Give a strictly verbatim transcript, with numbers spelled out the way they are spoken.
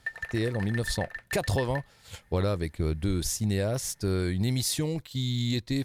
T L en mille neuf cent quatre-vingts. Voilà, avec deux cinéastes. Une émission qui était